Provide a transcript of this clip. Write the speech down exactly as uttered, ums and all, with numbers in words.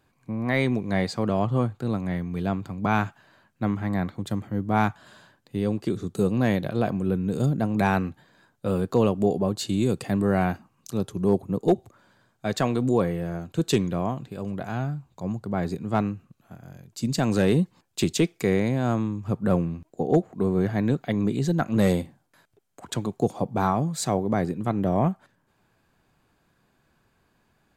ngay một ngày sau đó thôi, tức là ngày mười lăm tháng ba năm hai nghìn không trăm hai mươi ba, thì ông cựu thủ tướng này đã lại một lần nữa đăng đàn ở cái câu lạc bộ báo chí ở Canberra, tức là thủ đô của nước Úc. À, trong cái buổi uh, thuyết trình đó thì ông đã có một cái bài diễn văn uh, chín trang giấy chỉ trích cái um, hợp đồng của Úc đối với hai nước Anh Mỹ rất nặng nề. Trong cái cuộc họp báo sau cái bài diễn văn đó,